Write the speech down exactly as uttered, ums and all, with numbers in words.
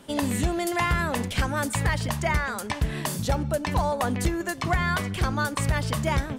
Zooming round, come on, smash it down. Jump and fall onto the ground, come on, smash it down.